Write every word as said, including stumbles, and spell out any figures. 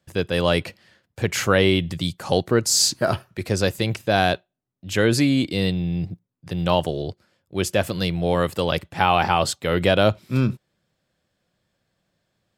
that they like portrayed the culprits. Yeah. Because I think that Josie in the novel was definitely more of the like powerhouse go-getter. Mm.